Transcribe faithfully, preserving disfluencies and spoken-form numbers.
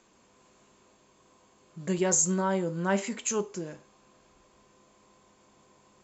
да я знаю нафиг че ты